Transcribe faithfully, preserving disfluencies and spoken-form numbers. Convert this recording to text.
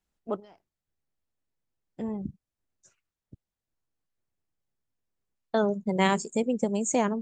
Bột nghệ. Ừ. Ừ, thế nào chị thấy bình thường bánh xèo nó